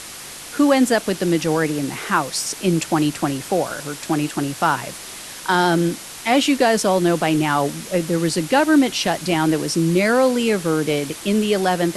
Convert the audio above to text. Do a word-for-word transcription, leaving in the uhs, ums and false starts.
who ends up with the majority in the House in twenty twenty-four or twenty twenty-five. Um, as you guys all know by now, there was a government shutdown that was narrowly averted in the eleventh